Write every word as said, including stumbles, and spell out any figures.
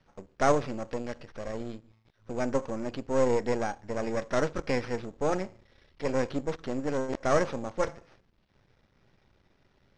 octavos y no tenga que estar ahí jugando con un equipo de, de, la, de la Libertadores, porque se supone que los equipos que vienen de los Libertadores son más fuertes.